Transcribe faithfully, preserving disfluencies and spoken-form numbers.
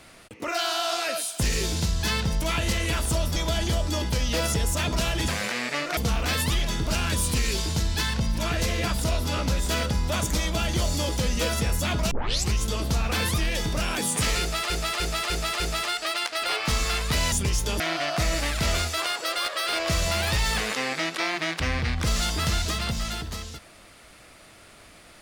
Прости, в твоей я создала ёбнутые все собрались. Нарасти, прости, в твоей осознанности тоскливо ёбнутые все собрались. Лично нарасти, прости. Слышно.